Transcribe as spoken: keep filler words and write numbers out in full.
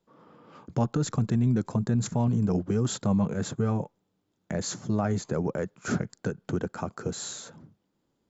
Bottles containing the contents found in the whale's stomach as well as flies that were attracted to the carcass.